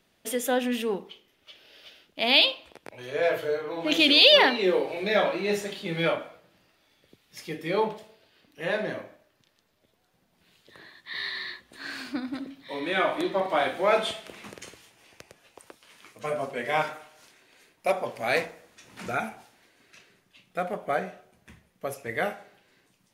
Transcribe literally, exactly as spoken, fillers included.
Você só, Juju? Hein? É, foi bom. Você queria? E eu, o Mel, e esse aqui, Mel? Esse aqui é teu? É, Mel. Ô, Mel, e o papai, pode? Papai pode pegar? Tá, papai? Dá? Tá, papai? Posso pegar?